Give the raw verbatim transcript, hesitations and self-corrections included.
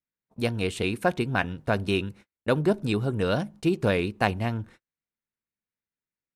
văn nghệ sĩ phát triển mạnh, toàn diện, đóng góp nhiều hơn nữa trí tuệ, tài năng